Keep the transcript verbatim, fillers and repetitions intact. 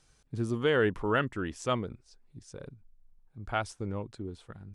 "It is a very peremptory summons," he said, and passed the note to his friend.